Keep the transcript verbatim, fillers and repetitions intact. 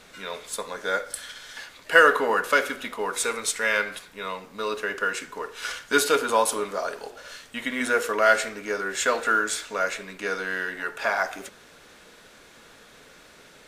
you know, something like that. Paracord, five fifty cord, seven strand, you know, military parachute cord. This stuff is also invaluable. You can use that for lashing together shelters, lashing together your pack. If